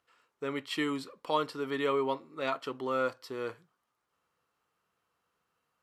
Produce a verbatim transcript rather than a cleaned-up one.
Then we choose point of the video we want the actual blur to